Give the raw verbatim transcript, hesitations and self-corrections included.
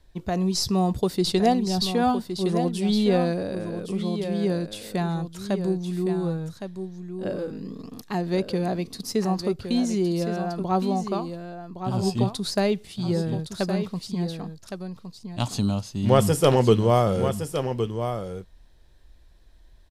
Épanouissement professionnel, Épanouissement bien sûr. Professionnel, aujourd'hui, bien sûr. Euh, aujourd'hui, euh, tu fais un très beau boulot, euh, très beau boulot euh, avec euh, avec toutes ces entreprises avec, et, avec et euh, bravo encore, et, euh, bravo merci. Pour tout ça et puis euh, pour très, bonne continuation. Puis, euh, très bonne continuation. Merci, merci. Moi, sincèrement, Benoît. Euh, moi, sincèrement, Benoît. Euh,